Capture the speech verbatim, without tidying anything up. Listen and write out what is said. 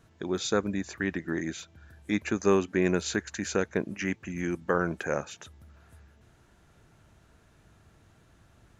it was seventy-three degrees, each of those being a sixty second G P U burn test.